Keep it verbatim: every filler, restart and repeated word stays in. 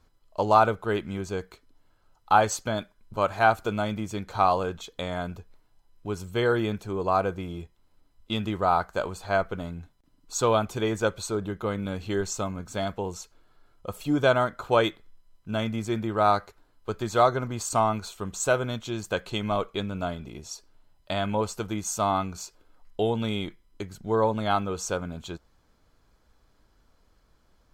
a lot of great music. I spent about half the nineties in college and was very into a lot of the indie rock that was happening. So on today's episode, you're going to hear some examples, a few that aren't quite nineties indie rock, but these are all going to be songs from seven inches that came out in the nineties. And most of these songs only were only on those seven inches.